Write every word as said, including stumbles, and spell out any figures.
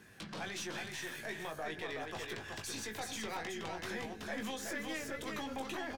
Allez chérie, aide-moi à barricader la porte. Si ces factures arrivent à entrer, elles vont saigner notre compte bancaire.